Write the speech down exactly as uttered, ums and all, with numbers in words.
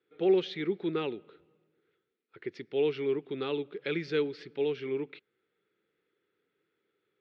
polož si ruku na luk. A keď si položil ruku na luk, Elizeus si položil ruky